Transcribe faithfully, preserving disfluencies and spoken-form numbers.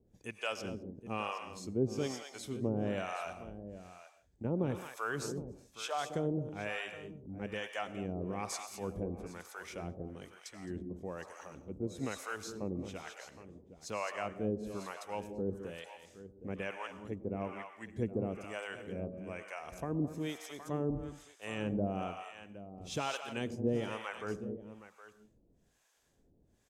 It doesn't. Um, so this thing, this was my, uh, not my first shotgun. I, my dad got me a Rossi four ten for my first shotgun like two years before I could hunt. But this is my first hunting shotgun. So I got this for my twelfth birthday. My dad went and picked it out. We, we picked it out together at like uh, Farm and Fleet, Fleet Farm, and uh, shot it the next day on my birthday.